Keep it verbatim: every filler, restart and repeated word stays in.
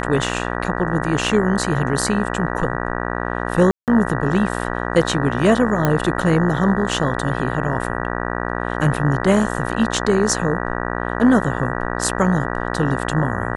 which, coupled with the assurance he had received from Quilp, filled him with the belief that she would yet arrive to claim the humble shelter he had offered. And from the death of each day's hope, another hope sprung up to live tomorrow.